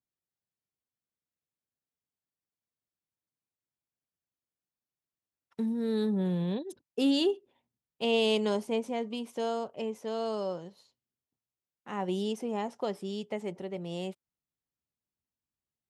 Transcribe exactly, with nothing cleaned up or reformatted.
Ujú. Y, eh, no sé si has visto esos avisos y esas cositas, centros de mes